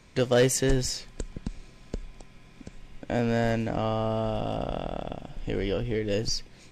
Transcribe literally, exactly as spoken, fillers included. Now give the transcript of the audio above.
devices, and then uh, here we go. Here it is.